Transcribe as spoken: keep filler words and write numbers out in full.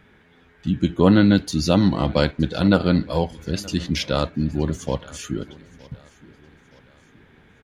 Die begonnene Zusammenarbeit mit anderen, auch westlichen Staaten wurde fortgeführt.